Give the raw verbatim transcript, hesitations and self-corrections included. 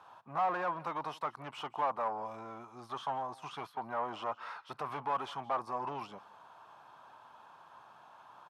No ale ja bym tego też tak nie przekładał. Zresztą słusznie wspomniałeś, że, że te wybory się bardzo różnią.